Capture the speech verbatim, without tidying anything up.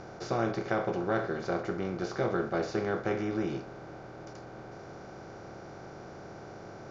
signed to Capitol Records after being discovered by singer Peggy Lee.